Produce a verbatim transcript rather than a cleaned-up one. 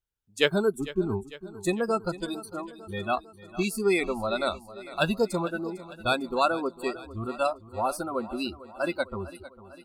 జఘన జుట్టును చిన్నగా కత్తిరించడం లేదా తీసివేయడం వలన అధిక చెమటను, దాని ద్వారా వచ్చే దురద, వాసన వంటివి అరికట్టవచ్చు.